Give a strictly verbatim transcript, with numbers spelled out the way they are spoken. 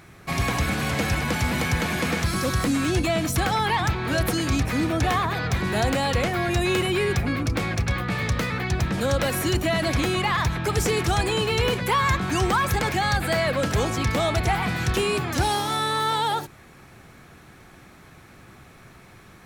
得意げに空分厚い雲が流れ泳いでゆく伸ばす手のひら拳と握った弱さの風を閉じ込めてきっと